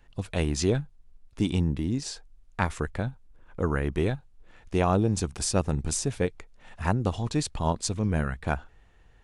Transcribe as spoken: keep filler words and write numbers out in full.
of Asia, the Indies, Africa, Arabia, the islands of the Southern Pacific, and the hottest parts of America.